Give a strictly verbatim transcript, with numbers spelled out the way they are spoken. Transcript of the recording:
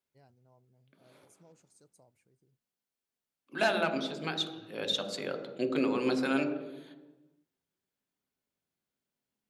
يعني نوعا ما آه، اسماء وشخصيات صعب شويتين. لا، لا، لأ، مش أسماء ش الشخصيات، ممكن نقول مثلًا